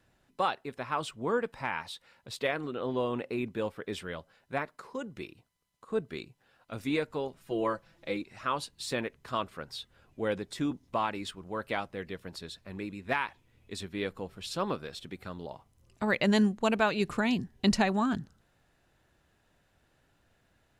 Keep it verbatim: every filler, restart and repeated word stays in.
But if the House were to pass a standalone aid bill for Israel, that could be, could be a vehicle for a House-Senate conference where the two bodies would work out their differences, and maybe that is a vehicle for some of this to become law. All right, and then what about Ukraine and Taiwan?